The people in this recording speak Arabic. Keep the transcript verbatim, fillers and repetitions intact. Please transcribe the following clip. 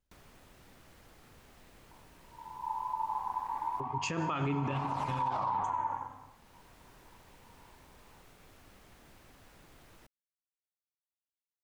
متشبع جدا.